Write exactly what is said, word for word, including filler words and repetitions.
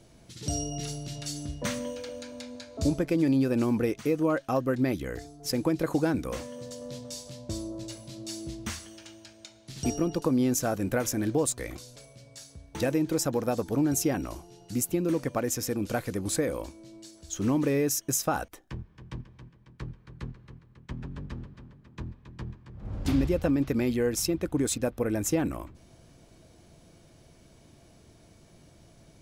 Un pequeño niño de nombre Edward Albert Meyer se encuentra jugando y pronto comienza a adentrarse en el bosque. Ya dentro es abordado por un anciano, vistiendo lo que parece ser un traje de buceo. Su nombre es Sfat. Inmediatamente Meyer siente curiosidad por el anciano.